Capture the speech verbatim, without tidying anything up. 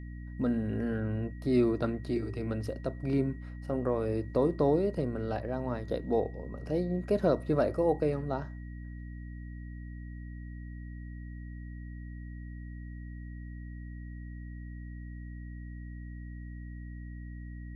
Mình chiều tầm chiều thì mình sẽ tập gym, xong rồi tối tối thì mình lại ra ngoài chạy bộ. Bạn thấy kết hợp như vậy có ok không ta?